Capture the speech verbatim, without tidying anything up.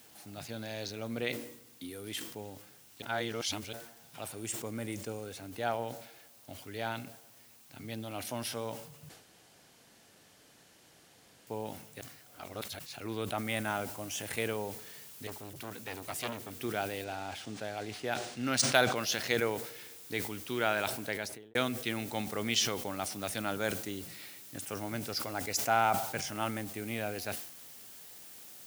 Fundaciones del Hombre y obispo Jairo Samse, arzobispo emérito de Santiago, don Julián, también don Alfonso. Saludo también al consejero de, Cultura, de Educación y Cultura de la Xunta de Galicia. No está el consejero de Cultura de la Junta de Castilla y León, tiene un compromiso con la Fundación Alberti en estos momentos, con la que está personalmente unida desde hace